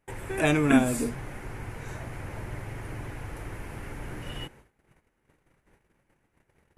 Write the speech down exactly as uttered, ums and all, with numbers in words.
N बनाया तो